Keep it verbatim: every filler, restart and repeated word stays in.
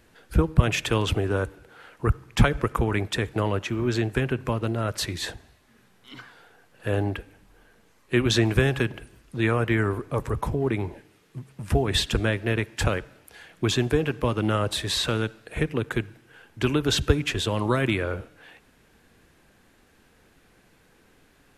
Phil Punch tells me that re- tape recording technology was invented by the Nazis. And it was invented, the idea of, of recording voice to magnetic tape was invented by the Nazis so that Hitler could deliver speeches on radio